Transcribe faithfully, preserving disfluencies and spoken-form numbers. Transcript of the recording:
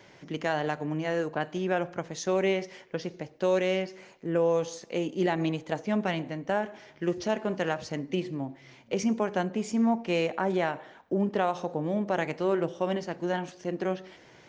implicada, la comunidad educativa, los profesores, los inspectores los, eh, y la administración para intentar luchar contra el absentismo. Es importantísimo que haya un trabajo común para que todos los jóvenes acudan a sus centros